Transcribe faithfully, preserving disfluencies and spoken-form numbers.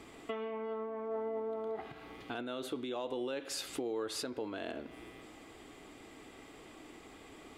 And those will be all the licks for Simple Man.